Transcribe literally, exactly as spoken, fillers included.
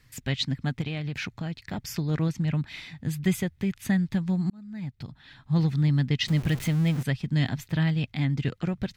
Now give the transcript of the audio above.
З печних матеріалів шукають капсулу розміром з десятицентову монету. Головний медичний працівник Західної Австралії Ендрю Робертс